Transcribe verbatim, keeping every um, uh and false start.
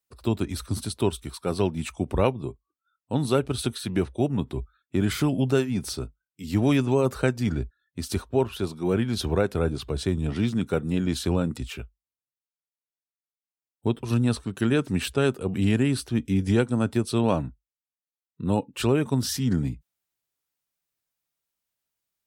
кто-то из консисторских сказал дьячку правду, он заперся к себе в комнату и решил удавиться. Его едва отходили, и с тех пор все сговорились врать ради спасения жизни Корнелия Силантича. Вот уже несколько лет мечтает об иерействе и диакон отец Иван. Но человек он сильный.